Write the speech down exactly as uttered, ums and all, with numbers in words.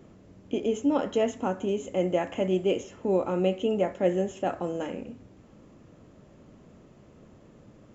it is not just parties and their candidates who are making their presence felt online